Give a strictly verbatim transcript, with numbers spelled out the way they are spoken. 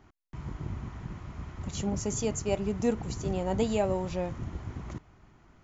почему сосед сверлит дырку в стене надоело уже